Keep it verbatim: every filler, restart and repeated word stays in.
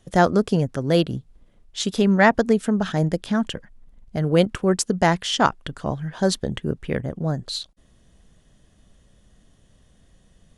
Without looking at the lady, she came rapidly from behind the counter and went towards the back shop to call her husband, who appeared at once.